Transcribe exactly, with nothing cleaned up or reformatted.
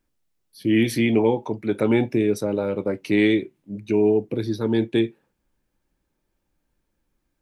Sí, sí, no, completamente. O sea, la verdad que yo precisamente